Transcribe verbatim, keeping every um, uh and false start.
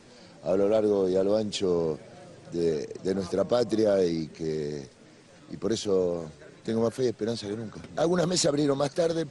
a lo largo y a lo ancho de, de nuestra patria y que y por eso tengo más fe y esperanza que nunca. Algunas mesas abrieron más tarde.